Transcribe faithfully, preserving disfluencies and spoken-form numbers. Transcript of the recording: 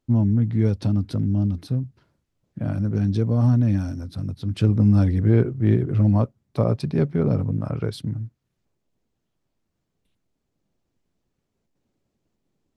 Tamam mı? Güya tanıtım, manıtım. Yani bence bahane yani. Tanıtım çılgınlar gibi bir Roma tatili yapıyorlar bunlar resmen.